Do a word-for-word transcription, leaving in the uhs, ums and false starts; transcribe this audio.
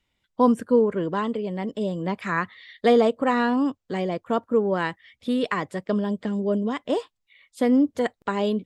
โฮมสกูลหรือบ้านเรียนนั่นเองนะคะหลายๆครั้งหลายๆครอบครัวที่อาจจะกำลังกังวลว่าเอ๊ะฉันจะไป